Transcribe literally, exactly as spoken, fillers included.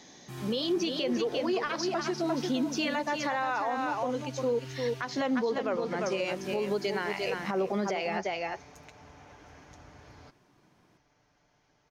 main যে কেন্দ্র ওই আশেপাশে কোনো ঘিঞ্চি এলাকা ছাড়া অন্য কোনো কিছু আসলে আমি বলতে পারবো না যে বলবো যে না ভালো কোনো জায়গা জায়গা